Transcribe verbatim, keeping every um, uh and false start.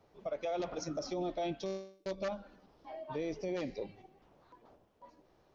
para que haga la presentación acá en Chota de este evento.